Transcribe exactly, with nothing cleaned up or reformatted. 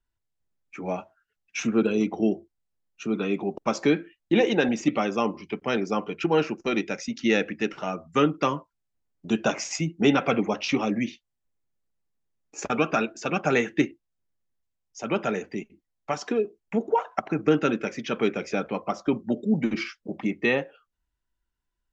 Tu vois, tu veux gagner gros. Tu veux gagner gros. Parce que il est inadmissible, par exemple, je te prends un exemple. Tu vois un chauffeur de taxi qui est peut-être à vingt ans de taxi, mais il n'a pas de voiture à lui. Ça doit t'alerter. Ça doit t'alerter. Parce que, pourquoi après vingt ans de taxi, tu n'as pas de taxi à toi? Parce que beaucoup de propriétaires